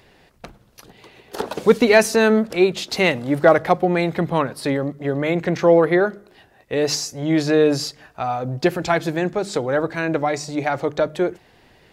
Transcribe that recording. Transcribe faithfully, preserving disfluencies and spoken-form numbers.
With the S M H ten, you've got a couple main components. So your, your main controller here, this uses uh, different types of inputs, so whatever kind of devices you have hooked up to it.